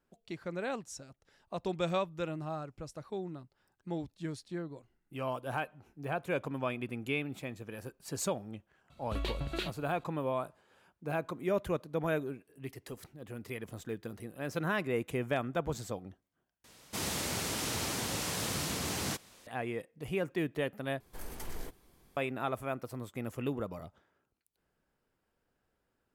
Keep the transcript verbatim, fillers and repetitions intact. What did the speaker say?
och generellt sett att de behövde den här prestationen mot just Djurgården. Ja, det här, det här tror jag kommer vara en liten game changer för det säsong A I K. Alltså det här kommer vara det här kom, jag tror att de har riktigt tufft. Jag tror en tredje från slutet. En sån här grej kan ju vända på säsong. Det är ju helt uträknade. In alla förväntas att de ska in och förlora bara.